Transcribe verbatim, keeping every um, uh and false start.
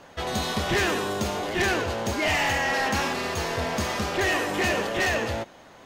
Kill! Kill! Yeah! Kill! Kill! Kill!